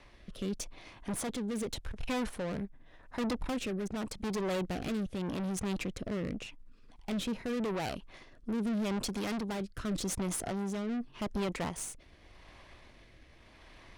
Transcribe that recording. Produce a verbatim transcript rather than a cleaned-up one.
Kate, and such a visit to prepare for. Her departure was not to be delayed by anything in his nature to urge, and she hurried away, leaving him to the undivided consciousness of his own happy address.